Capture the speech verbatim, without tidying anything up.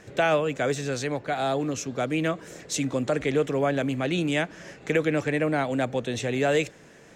y que a veces hacemos cada uno su camino sin contar que el otro va en la misma línea, creo que nos genera una, una potencialidad extra.